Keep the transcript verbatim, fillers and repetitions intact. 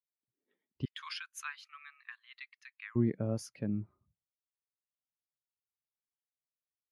Die Tuschezeichnungen erledigte Gary Erskine.